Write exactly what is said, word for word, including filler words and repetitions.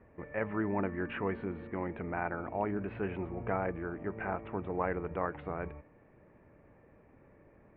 Every one of your choices is going to matter. All your decisions will guide your, your path towards the light or the dark side.